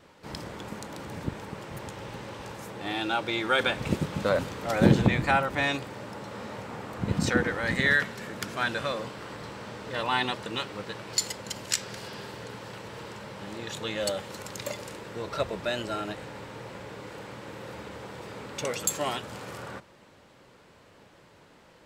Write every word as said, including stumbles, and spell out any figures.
And I'll be right back. Go ahead. All right, there's a new cotter pin. Insert it right here. If you can find a hole, you gotta line up the nut with it. And usually uh, do a couple bends on it towards the front.